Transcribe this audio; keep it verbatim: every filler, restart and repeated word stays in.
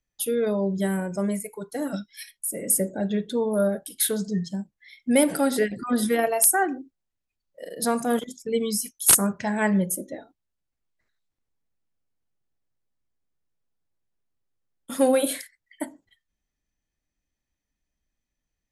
ou bien dans mes écouteurs, c'est, c'est pas du tout euh, quelque chose de bien. Même quand je, quand je vais à la salle, euh, j'entends juste les musiques qui sont calmes, et cetera. Oui,